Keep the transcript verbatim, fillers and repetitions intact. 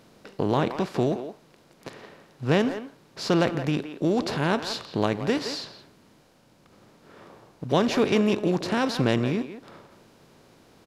like before. Then select the All tabs like this. Once you're in the All tabs menu,